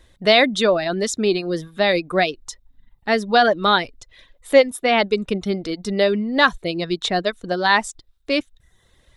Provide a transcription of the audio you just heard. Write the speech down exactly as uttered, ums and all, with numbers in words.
Their joy on this meeting was very great, as well it might, since they had been contented to know nothing of each other for the last fifty